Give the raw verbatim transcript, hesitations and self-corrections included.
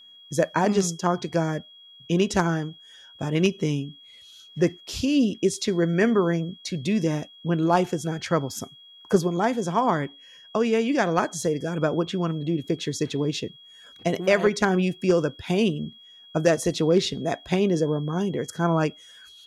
is that I just mm. talk to God anytime about anything. The key is to remembering to do that when life is not troublesome. Because when life is hard, oh yeah, you got a lot to say to God about what you want him to do to fix your situation. And right. every time you feel the pain of that situation, that pain is a reminder. It's kind of like